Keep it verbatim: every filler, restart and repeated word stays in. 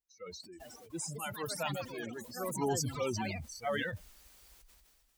This is my first time at the Ricky Rules Symposium. How are you?